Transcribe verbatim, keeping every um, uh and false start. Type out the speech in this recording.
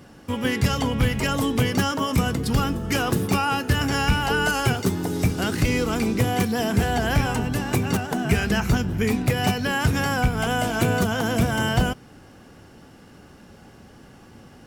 قلبي قلبي قلبي نبضة توقف بعدها، أخيرا قالها قال أحبك قالها.